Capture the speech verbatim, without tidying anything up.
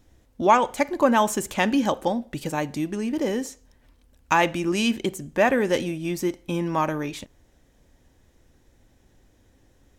While technical analysis can be helpful, because I do believe it is, I believe it's better that you use it in moderation.